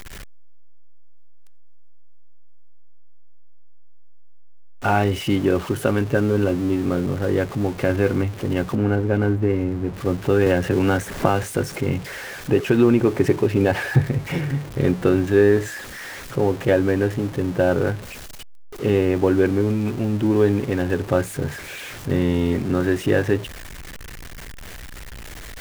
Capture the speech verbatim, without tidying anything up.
Ay, sí, yo justamente ando en las mismas, no sabía cómo qué hacerme, tenía como unas ganas de, de pronto de hacer unas pastas que de hecho es lo único que sé cocinar. Entonces, como que al menos intentar eh, volverme un, un duro en, en hacer pastas. Eh, no sé si has hecho.